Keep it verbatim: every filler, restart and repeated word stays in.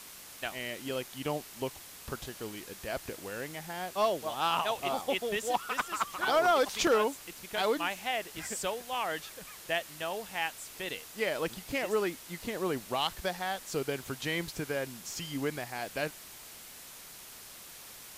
No. And you like you don't look particularly adept at wearing a hat. Oh well, wow! No, it's, it, this, is, this is true. No, no, it's, it's true. It's because my head is so large that no hats fit it. Yeah, like you can't really you can't really rock the hat. So then for James to then see you in the hat, that